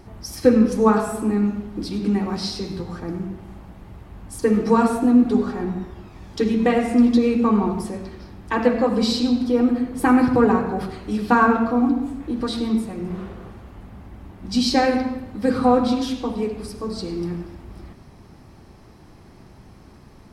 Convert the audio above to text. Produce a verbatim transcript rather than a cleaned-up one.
Swym własnym dźwignęłaś się duchem. Swym własnym duchem, czyli bez niczyjej pomocy, a tylko wysiłkiem samych Polaków, ich walką i poświęceniem. Dzisiaj wychodzisz po wieku z podziemia.